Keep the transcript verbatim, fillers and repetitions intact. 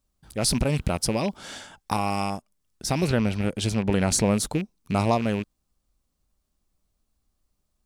Ja som pre nich pracoval a samozrejme, že sme boli na Slovensku, na hlavnej